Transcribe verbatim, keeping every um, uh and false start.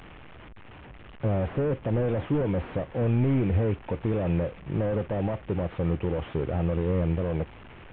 Se, että meillä Suomessa on niin heikko tilanne, no otetaan Matti Mattsson nyt ulos siitä, hän oli E M neljä